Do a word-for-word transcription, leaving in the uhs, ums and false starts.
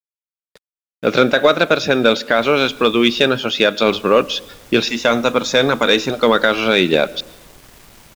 El trenta-quatre per cent dels casos es produeixen associats als brots i el seixanta per cent apareixen com a casos aïllats.